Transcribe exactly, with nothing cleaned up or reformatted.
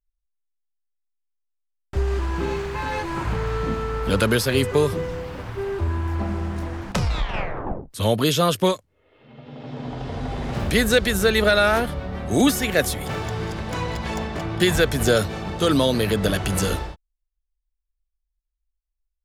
L'autobus arrive pas. Son prix change pas. Pizza Pizza livre à l'heure ou c'est gratuit. Pizza Pizza, tout le monde mérite de la pizza.